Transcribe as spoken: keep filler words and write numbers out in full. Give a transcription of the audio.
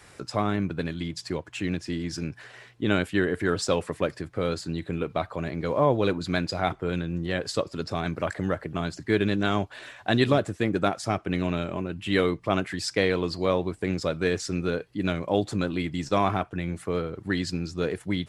the time, but then it leads to opportunities. And you know, if you're if you're a self-reflective person, you can look back on it and go, oh well, it was meant to happen, and yeah, it sucked at the time, but I can recognize the good in it now. And you'd like to think that that's happening on a on a geoplanetary scale as well with things like this, and that, you know, ultimately these are happening for reasons that if we